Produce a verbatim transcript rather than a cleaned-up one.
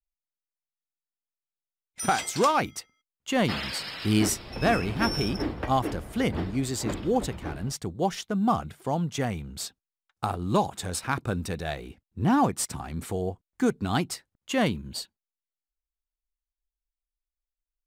That's right. James is very happy after Flynn uses his water cannons to wash the mud from James. A lot has happened today. Now it's time for Good Night, James.